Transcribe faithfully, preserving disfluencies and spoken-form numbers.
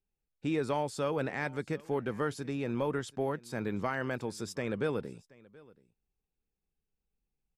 He is also an advocate for diversity in motorsports and environmental sustainability.